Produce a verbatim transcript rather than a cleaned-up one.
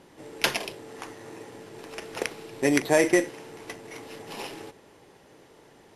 Then you take it,